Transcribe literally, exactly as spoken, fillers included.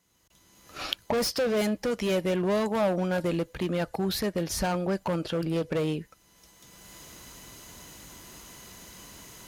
Questo evento diede luogo a una delle prime accuse del sangue contro gli ebrei.